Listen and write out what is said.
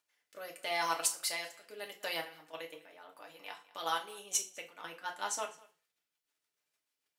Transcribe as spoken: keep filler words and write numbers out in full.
projekteja ja harrastuksia, jotka kyllä nyt on jäänyt ihan politiikan jalkoihin ja palaan niihin sitten, kun aikaa taas on.